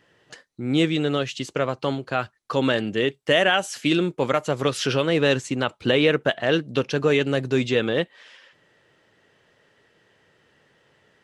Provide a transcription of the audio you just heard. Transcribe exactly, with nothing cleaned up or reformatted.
niewinności, sprawa Tomka Komendy. Teraz film powraca w rozszerzonej wersji na player kropka p l, do czego jednak dojdziemy.